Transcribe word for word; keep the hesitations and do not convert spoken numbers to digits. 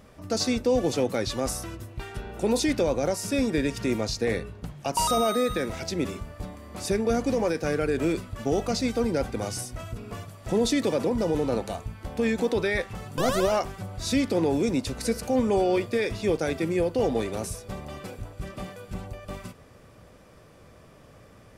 ったシートをご紹介します。このシートはガラス繊維でできていまして、厚さは れいてんはちミリ、せんごひゃくどまで耐えられる防火シートになってます。このシートがどんなものなのかということで、まずはシートの上に直接コンロを置いて火を焚いてみようと思います。